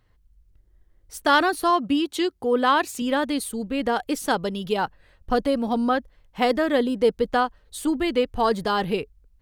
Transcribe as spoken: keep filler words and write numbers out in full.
सतारां सौ बीह् च कोलार सीरा दे सूबे दा हिस्सा बनी गेआ, फतेह मुहम्मद, हैदर अली दे पिता, सूबे दे फौजदार हे।